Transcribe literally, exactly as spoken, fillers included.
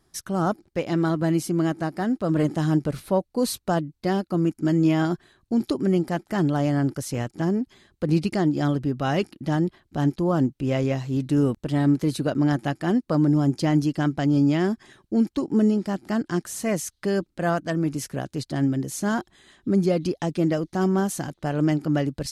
Club, P M Albanisi mengatakan pemerintahan berfokus pada komitmennya untuk meningkatkan layanan kesehatan, pendidikan yang lebih baik dan bantuan biaya hidup. Perdana Menteri juga mengatakan pemenuhan janji kampanyenya untuk meningkatkan akses ke perawatan medis gratis dan mendesak menjadi agenda utama saat Parlimen kembali bersama